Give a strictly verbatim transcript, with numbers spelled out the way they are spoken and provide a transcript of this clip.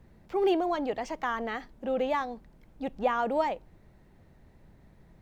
พรุ่งนี้เมื่อวันหยุดราชการนะรู้หรือยังหยุดยาวด้วย